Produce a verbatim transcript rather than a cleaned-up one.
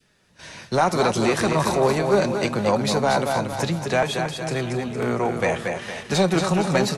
Laten we dat liggen, dan gooien we een economische waarde van drieduizend triljoen euro weg. Er zijn natuurlijk genoeg mensen